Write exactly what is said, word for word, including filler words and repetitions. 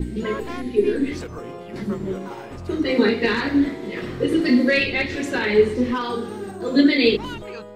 My computer. Something like that. This is a great exercise to help eliminate